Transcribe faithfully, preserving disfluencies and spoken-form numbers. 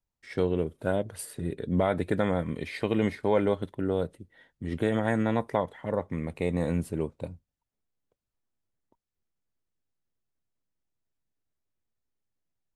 شغل وبتاع، بس بعد كده ما الشغل مش هو اللي واخد كل وقتي. مش جاي معايا ان انا اطلع اتحرك من مكاني انزل وبتاع.